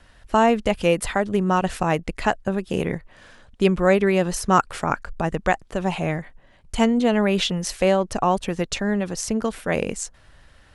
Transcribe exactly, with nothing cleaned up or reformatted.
Five decades hardly modified the cut of a gaiter, the embroidery of a smock frock by the breadth of a hair. Ten generations failed to alter the turn of a single phrase.